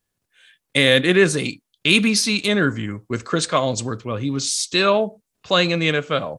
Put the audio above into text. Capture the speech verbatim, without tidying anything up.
And it is a A B C interview with Chris Collinsworth while he was still playing in the N F L.